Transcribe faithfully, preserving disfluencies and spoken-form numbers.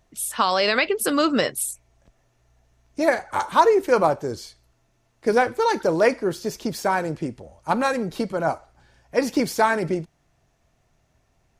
It's Holly. They're making some movements. Yeah. How do you feel about this? Because I feel like the Lakers just keep signing people. I'm not even keeping up. They just keep signing people.